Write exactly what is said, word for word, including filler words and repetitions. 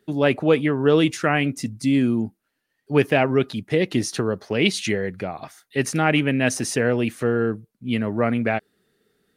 like what you're really trying to do with that rookie pick is to replace Jared Goff. It's not even necessarily for, you know, running back